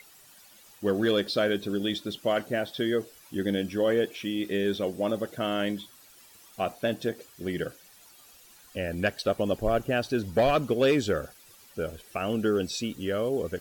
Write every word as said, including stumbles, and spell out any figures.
We're really excited to release this podcast to you. You're going to enjoy it. She is a one-of-a-kind, authentic leader. And next up on the podcast is Bob Glazer, the founder and C E O of